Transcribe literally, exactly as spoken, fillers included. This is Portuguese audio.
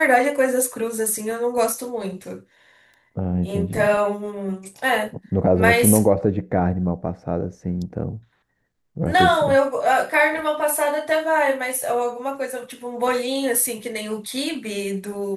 verdade, coisas cruas assim eu não gosto muito. Ah, entendi. Então, é. No caso, você não Mas gosta de carne mal passada assim, então. Eu achei não, estranho. eu a carne mal passada até vai, mas alguma coisa, tipo um bolinho assim, que nem o quibe do